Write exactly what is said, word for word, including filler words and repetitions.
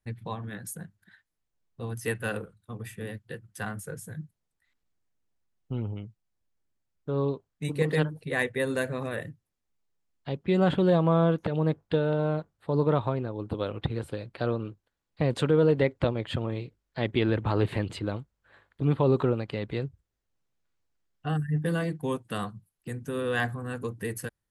ফর্মে আছে, তো জেতার অবশ্যই একটা চান্স আছে। হুম হুম। তো ফুটবল ক্রিকেটে ছাড়া কি আইপিএল দেখা হয়? আইপিএল আসলে আমার তেমন একটা ফলো করা হয় না বলতে পারো, ঠিক আছে, কারণ হ্যাঁ ছোটবেলায় দেখতাম এক সময়, আইপিএল এর ভালোই ফ্যান ছিলাম। তুমি ফলো করো নাকি আইপিএল? আইপিএল আগে করতাম, কিন্তু এখন আর করতে ইচ্ছা